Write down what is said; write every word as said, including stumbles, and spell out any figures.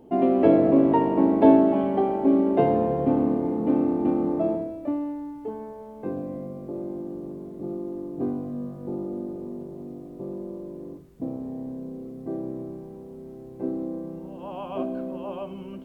Come